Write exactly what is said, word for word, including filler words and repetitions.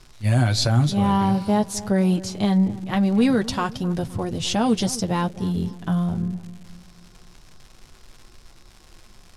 Yeah, it sounds yeah, like it. Yeah, that's great. And I mean, we were talking before the show just about the um,